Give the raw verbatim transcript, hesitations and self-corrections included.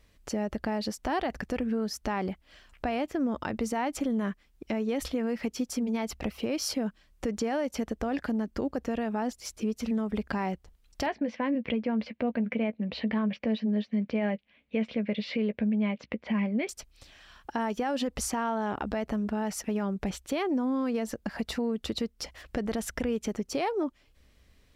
такая же старая, от которой вы устали. Поэтому обязательно, если вы хотите менять профессию, то делайте это только на ту, которая вас действительно увлекает. Сейчас мы с вами пройдемся по конкретным шагам, что же нужно делать, если вы решили поменять специальность. Я уже писала об этом в своем посте, но я хочу чуть-чуть подраскрыть эту тему.